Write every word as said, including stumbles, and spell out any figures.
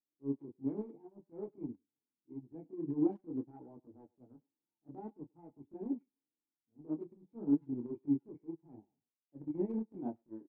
with Mary Alice Durkee, the Executive Director of the Pat Walker Health Center, about this high percentage and other concerns university officials have. At the beginning of the semester,